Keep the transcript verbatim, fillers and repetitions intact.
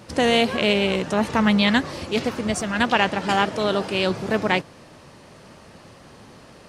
Ustedes eh, toda esta mañana y este fin de semana para trasladar todo lo que ocurre por aquí.